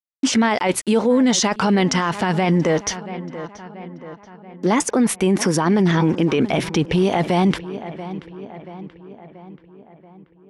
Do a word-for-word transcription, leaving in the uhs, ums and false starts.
manchmal als ironischer Kommentar verwendet. Lass uns den Zusammenhang in dem F D P erwähnt